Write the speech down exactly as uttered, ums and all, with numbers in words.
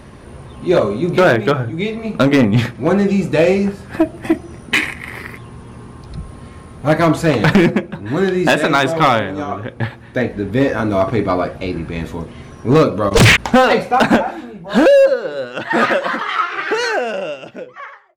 Yo, you get go ahead, me? Go ahead. You get me? I'm getting you. One of these days, like I'm saying, one of these That's days. That's a nice car. Thank the vent. I know I paid about like eighty bands for it. Look, bro. Hey, stop.